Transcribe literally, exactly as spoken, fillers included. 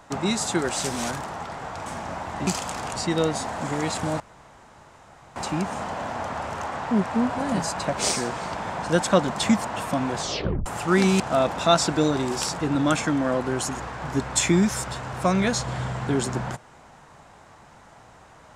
These two are similar. See those very small teeth? Mm-hmm. It's texture. So that's called a toothed fungus. Three uh, possibilities in the mushroom world. There's the, the toothed fungus, there's the